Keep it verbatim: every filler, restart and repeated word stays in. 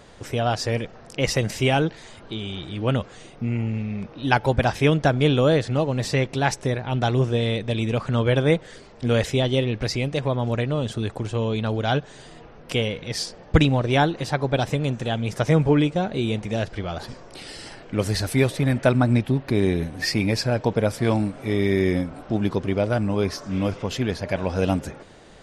va a ser esencial y, y bueno, mmm, la cooperación también lo es, ¿no? Con ese clúster andaluz de, del hidrógeno verde, lo decía ayer el presidente Juanma Moreno en su discurso inaugural, que es primordial esa cooperación entre administración pública y entidades privadas. Los desafíos tienen tal magnitud que sin esa cooperación eh, público-privada no es, no es posible sacarlos adelante.